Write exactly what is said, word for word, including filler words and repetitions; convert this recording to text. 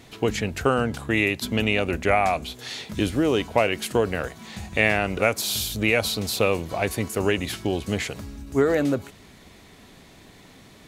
which in turn creates many other jobs, is really quite extraordinary. And that's the essence of, I think, the Rady School's mission. We're in the